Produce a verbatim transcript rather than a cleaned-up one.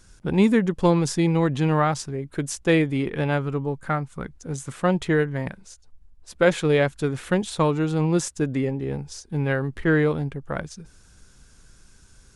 But neither diplomacy nor generosity could stay the inevitable conflict as the frontier advanced, especially after the French soldiers enlisted the Indians in their imperial enterprises.